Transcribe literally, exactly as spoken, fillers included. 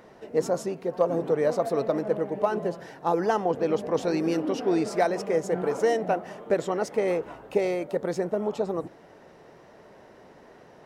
Es así que todas las autoridades absolutamente preocupantes. Hablamos de los procedimientos judiciales que se presentan, personas que, que, que presentan muchas anotaciones.